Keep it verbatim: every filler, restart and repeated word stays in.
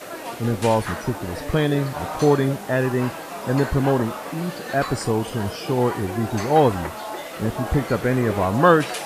It involves meticulous planning, recording, editing, and then promoting each episode to ensure it reaches all of you. And if you picked up any of our merch,